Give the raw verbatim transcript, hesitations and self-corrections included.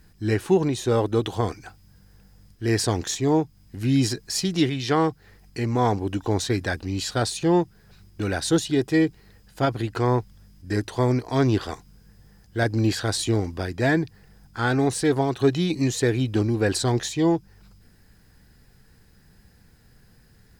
les fournisseurs de drones. Les sanctions visent six dirigeants et membres du conseil d'administration de la société fabriquant des drones en Iran. L'administration Biden a annoncé vendredi une série de nouvelles sanctions